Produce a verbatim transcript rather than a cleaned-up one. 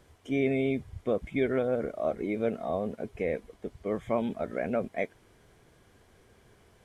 skinny, popular, or even own a cab to perform a random act.